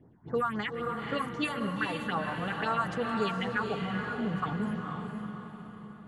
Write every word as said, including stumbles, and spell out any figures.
ช่วงนะ ช่วงเที่ยง บ่ายสอง แล้วก็ช่วงเย็นนะคะ หกโมงครึ่ง สองทุ่ม